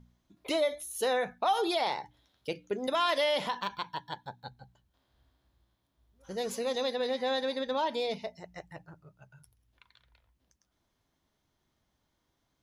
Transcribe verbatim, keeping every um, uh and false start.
Did it, sir? Oh yeah! Kick in the body! Ha ha ha ha ha ha. The body.